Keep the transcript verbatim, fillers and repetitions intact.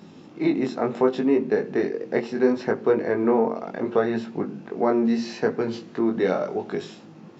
IT is unfortunate that the accidents happened and no employers would want this happens to their workers